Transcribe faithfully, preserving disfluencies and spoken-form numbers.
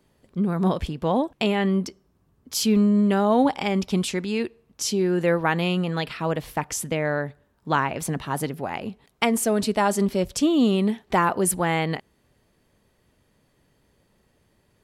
normal people and to know and contribute to their running and like how it affects their lives in a positive way. And so in two thousand fifteen, that was when